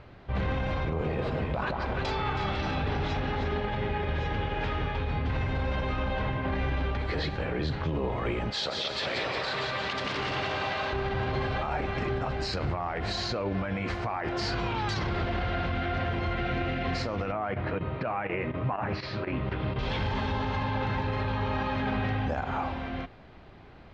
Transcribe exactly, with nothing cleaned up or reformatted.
You're here for battle. Because there is glory in such tales. I did not survive so many fights, so that I could die in my sleep. Now,